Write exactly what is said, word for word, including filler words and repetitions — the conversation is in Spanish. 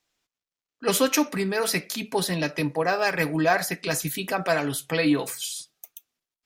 Los ocho primeros equipos en la temporada regular se clasifican para los playoffs.